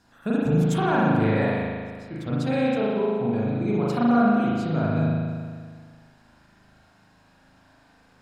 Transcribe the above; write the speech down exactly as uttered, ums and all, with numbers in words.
근데 공수처라는 게 사실 전체적으로 보면 이게 뭐 찬반도 있지만은